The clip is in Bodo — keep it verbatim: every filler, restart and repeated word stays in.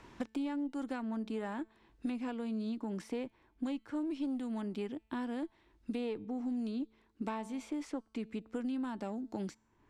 हटियां दुर्गा मन्दिरा मेघालयनि गंसे मैखोम हिन्दु मन्दिर आरो बे बुहुमनि बाजिसे शक्तिपीठफोरनि मादाव गंसे।